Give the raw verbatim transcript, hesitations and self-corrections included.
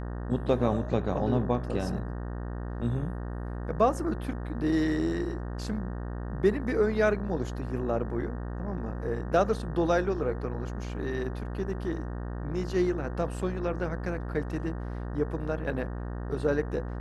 Mutlaka mutlaka ona bir Anıyorum bak yani. muhtasını. Hı hı. Ya bazı böyle Türk eee, şimdi benim bir ön yargım oluştu yıllar boyu. Tamam mı? Eee, daha doğrusu dolaylı olaraktan oluşmuş. Eee, Türkiye'deki nice yıl, hatta son yıllarda hakikaten kaliteli yapımlar, yani özellikle